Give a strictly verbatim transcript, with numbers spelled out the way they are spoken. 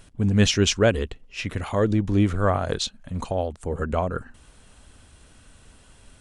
When the mistress read it, she could hardly believe her eyes and called for her daughter.